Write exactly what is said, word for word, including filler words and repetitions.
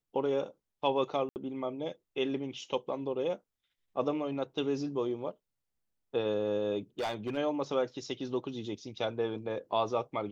Oraya hava karlı bilmem ne elli bin kişi toplandı oraya. Adamın oynattığı rezil bir oyun var. Ee, yani Güney olmasa belki sekiz dokuz yiyeceksin kendi evinde, ağzı akmar